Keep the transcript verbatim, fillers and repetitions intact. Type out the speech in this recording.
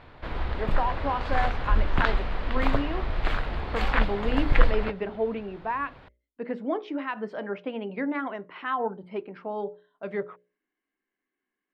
your thought process. I'm excited to free you from some beliefs that maybe have been holding you back. Because once you have this understanding, you're now empowered to take control of your